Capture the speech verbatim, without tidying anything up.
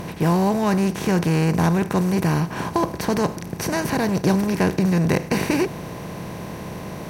영원히 기억에 남을 겁니다. 어, 저도 친한 사람이 영미가 있는데